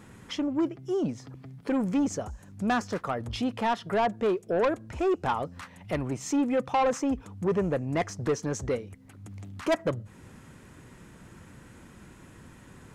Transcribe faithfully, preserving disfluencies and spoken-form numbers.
with ease through Visa, MasterCard, GCash, GrabPay, or PayPal and receive your policy within the next business day. Get the